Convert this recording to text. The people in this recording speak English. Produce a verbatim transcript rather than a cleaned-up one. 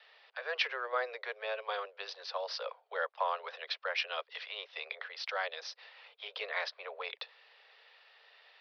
I venture to remind the good man of my own business also, whereupon, with an expression of, if anything, increased dryness, he again asked me to wait.